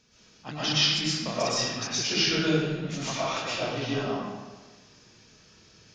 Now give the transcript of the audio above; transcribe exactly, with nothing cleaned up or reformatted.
Anschließend war sie Meisterschülerin im Fach Klavier.